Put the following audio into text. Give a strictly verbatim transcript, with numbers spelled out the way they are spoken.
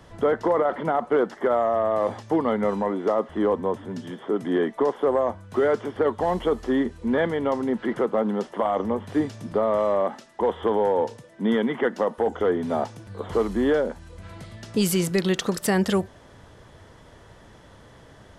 To je korak napred ka punoj normalizaciji odnosa između Srbije i Kosova, koja će se okončati neminovnim prihvatanjem stvarnosti da Kosovo nije nikakva pokrajina Srbije. Iz izbjegličkog centra u